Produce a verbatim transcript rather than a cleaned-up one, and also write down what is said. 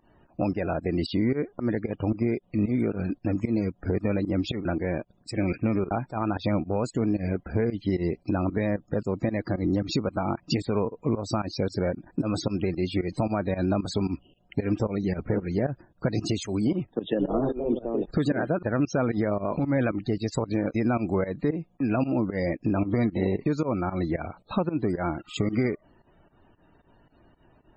옹게라 데니시유 아메리카 동기 뉴욕 남진의 배도는 염식랑게 지령 누르라 자나신 보스존의 배기 낭배 배도되는 그 염식보다 지수로 로산셔스는 남섬들이 주의 도마대 남섬 이름토리야 배우리야 그런 지수이 토제나다 드럼살이야 오멜람 계지 소진 이난고에데 남우베 남변데 유조나리야 파든도야 쇼게